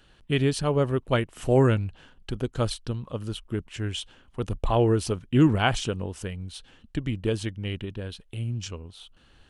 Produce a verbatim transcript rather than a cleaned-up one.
It is, however, quite foreign to the custom of the Scriptures for the powers of irrational things to be designated as angels.